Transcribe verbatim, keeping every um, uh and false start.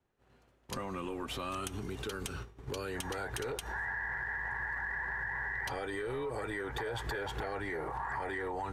We're on the lower side. Let me turn the volume back up. Audio, audio test, test audio. Audio one.